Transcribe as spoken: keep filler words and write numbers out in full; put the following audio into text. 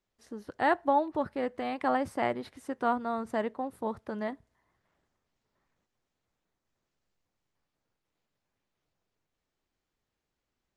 Isso é bom porque tem aquelas séries que se tornam série conforto, né?